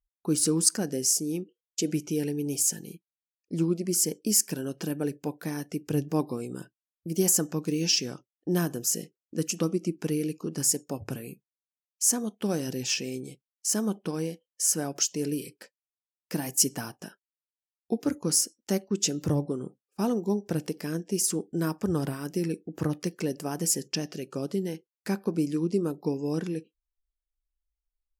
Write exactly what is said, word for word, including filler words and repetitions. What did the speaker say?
koji se usklade s njim će biti eliminisani. Ljudi bi se iskreno trebali pokajati pred bogovima. Gdje sam pogriješio, nadam se da ću dobiti priliku da se popravim. Samo to je rješenje, samo to je sveopšti lijek. Kraj citata. Uprkos tekućem progonu, Falun Gong praktikanti su naporno radili u protekle dvadeset četiri godine kako bi ljudima govorili